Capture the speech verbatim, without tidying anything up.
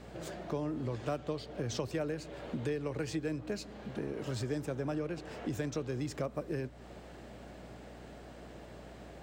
con los datos eh, sociales de los residentes, de residencias de mayores y centros de discapacidad. Eh,